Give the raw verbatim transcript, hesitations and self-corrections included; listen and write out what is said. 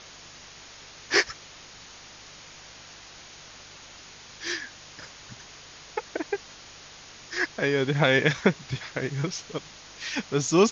ايوه دي حقيقة دي حقيقة اصلا. بس بص